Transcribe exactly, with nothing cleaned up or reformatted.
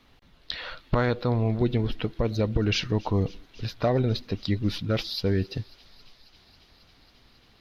Поэтому мы будем выступать за более широкую представленность таких государств в Совете.